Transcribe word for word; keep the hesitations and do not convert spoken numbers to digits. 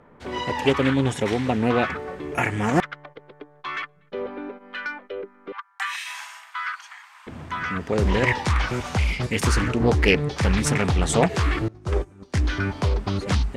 Aquí ya tenemos nuestra bomba nueva armada. Como pueden ver, este es el tubo que también se reemplazó.